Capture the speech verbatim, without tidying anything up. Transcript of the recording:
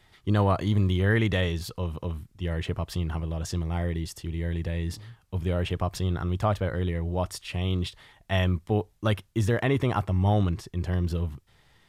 you know what, even the early days of, of the Irish hip hop scene have a lot of similarities to the early days mm-hmm. of the Irish hip hop scene. And we talked about earlier what's changed. Um, but like, is there anything at the moment in terms of